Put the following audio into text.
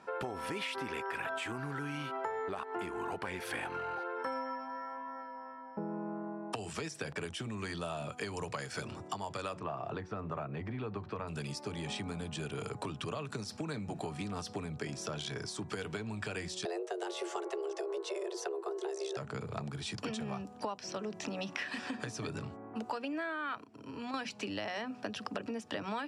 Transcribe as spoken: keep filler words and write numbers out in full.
Poveștile Crăciunului la Europa F M. Povestea Crăciunului la Europa F M. Am apelat la Alexandra Negrilă, doctorandă în istorie și manager cultural. Când spunem Bucovina, spunem peisaje superbe, mâncare excelentă, dar și foarte multe obiceiuri. Să mă contrazici dacă am greșit cu ceva. Mm, cu absolut nimic. Hai să vedem. Bucovina, măștile, pentru că vorbim despre măști,